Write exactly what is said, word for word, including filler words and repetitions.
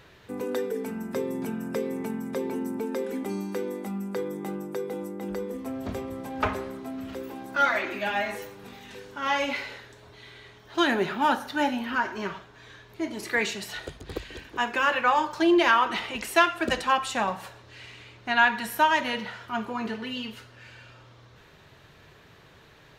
All right, you guys. I, look at me. Oh, it's sweating hot now. Goodness gracious. I've got it all cleaned out except for the top shelf. And I've decided I'm going to leave